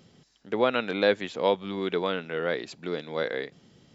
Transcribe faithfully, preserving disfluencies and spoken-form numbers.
The one on the left is all blue, the one on the right is blue and white, right?